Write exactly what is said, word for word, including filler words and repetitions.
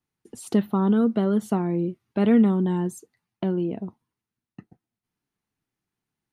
Stefano Bellisari, better known as Elio.